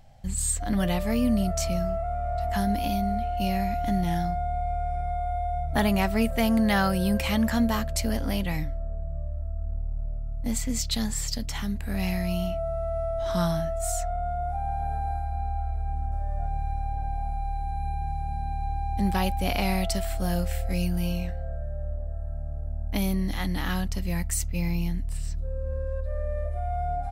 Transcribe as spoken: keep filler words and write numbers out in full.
And whatever you need to, to come in here and now. Letting everything know you can come back to it later. This is just a temporary pause. Invite the air to flow freely in and out of your experience.